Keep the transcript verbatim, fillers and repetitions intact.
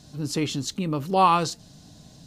compensation scheme of laws